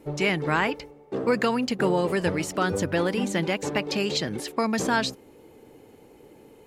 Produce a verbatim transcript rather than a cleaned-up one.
Dan, right? We're going to go over the responsibilities and expectations for massage